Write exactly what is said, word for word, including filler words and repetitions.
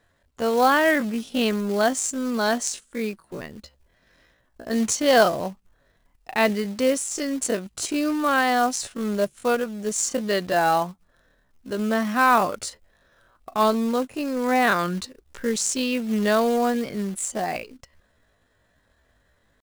The latter became less and less frequent, until, at a distance of two miles from the foot of the citadel, the Mahout, on looking round, perceived no one in sight.